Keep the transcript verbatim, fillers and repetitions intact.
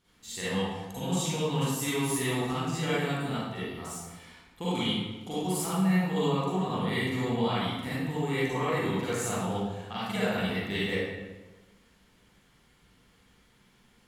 してもこの仕事の必要性を感じられなくなっています。特にここさんねんほどはコロナの影響もあり、店頭へ来られるお客さんも明らかに減っていて、